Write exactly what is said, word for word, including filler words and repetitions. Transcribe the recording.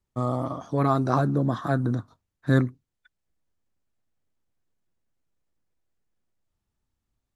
آه حوار عند حد ومع حد ده. حلو.